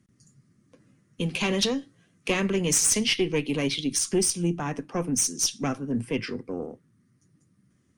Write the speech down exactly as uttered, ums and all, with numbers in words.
In Canada, gambling is essentially regulated exclusively by the provinces rather than federal law.